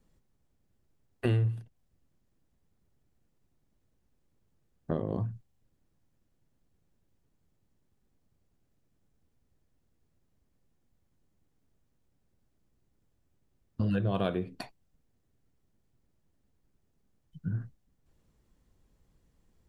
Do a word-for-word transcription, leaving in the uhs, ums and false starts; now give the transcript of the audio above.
مم. اه. الله ينور عليك.